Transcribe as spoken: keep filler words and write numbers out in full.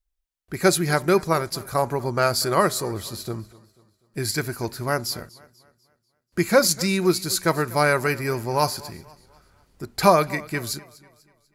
Because we have no planets of comparable mass in our solar system, it is difficult to answer. Because D was discovered via radial velocity, the tug it gives